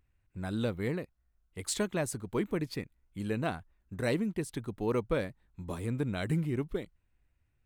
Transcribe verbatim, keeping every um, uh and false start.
நல்ல வேள, எக்ஸ்ட்ரா கிளாஸுக்கு போய் படிச்சேன், இல்லனா டிரைவிங் டெஸ்டுக்கு போறப்ப பயந்து நடுங்கிருப்பேன்.